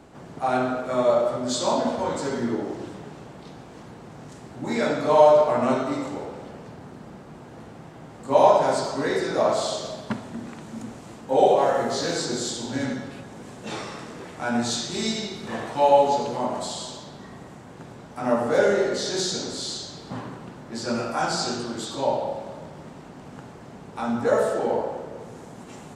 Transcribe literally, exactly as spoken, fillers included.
And uh, from the Islamic point of view, we and God are not equal. God has created us, owe our existence to Him, and it's He who calls upon us. And our very existence is an answer to His call. And therefore,